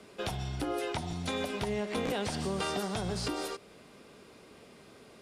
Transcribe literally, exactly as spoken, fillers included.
de aquellas cosas